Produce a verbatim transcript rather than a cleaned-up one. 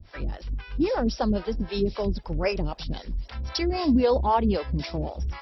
Here are some of this vehicle's great options: steering wheel audio controls,